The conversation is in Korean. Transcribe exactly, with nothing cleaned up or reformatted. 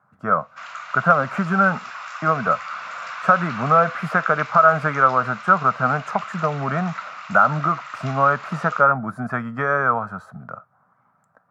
할게요. 그렇다면 퀴즈는 이겁니다. 차디, 문어의 피 색깔이 파란색이라고 하셨죠? 그렇다면 척추동물인 남극 빙어의 피 색깔은 무슨 색이게요? 하셨습니다.